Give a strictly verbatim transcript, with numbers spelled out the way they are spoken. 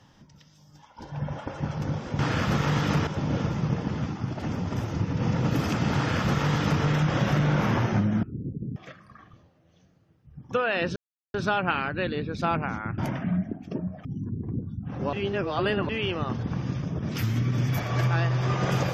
对，是是沙场，这里是沙场。我注意那个那么注意嘛，开。